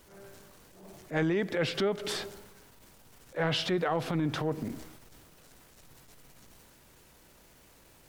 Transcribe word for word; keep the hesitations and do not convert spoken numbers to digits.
Er lebt, er stirbt, er steht auf von den Toten.